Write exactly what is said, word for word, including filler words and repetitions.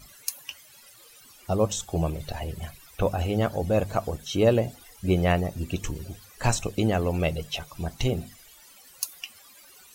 Alot skuma mit ahinya, to ahinya ober ka ochiele gi nyanya gi kitungu, kasto inyalo mede chak matin.